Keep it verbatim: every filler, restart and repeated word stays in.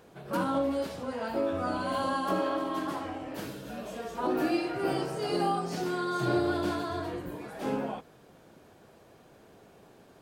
How much would I cry? How deep is the ocean?